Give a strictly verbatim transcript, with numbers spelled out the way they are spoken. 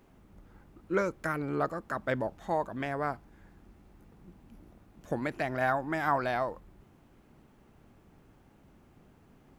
เลิกกันแล้วก็กลับไปบอกพ่อกับแม่ว่าผมไม่แต่งแล้วไม่เอาแล้ว